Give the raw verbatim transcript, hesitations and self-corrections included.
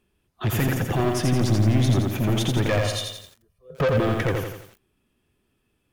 I think the party was an amusement for most of the guests, but Murkoff